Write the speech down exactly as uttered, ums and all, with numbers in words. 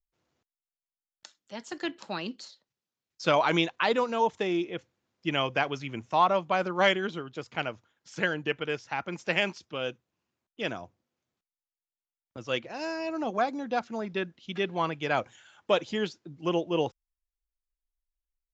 That's a good point. So, I mean, I don't know if they, if, you know, that was even thought of by the writers or just kind of serendipitous happenstance, but, you know, I was like, I don't know. Wagner definitely did. He did want to get out. But here's little, little